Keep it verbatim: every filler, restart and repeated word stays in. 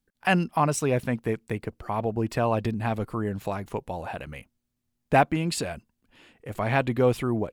And honestly, I think that they could probably tell I didn't have a career in flag football ahead of me. That being said, if I had to go through what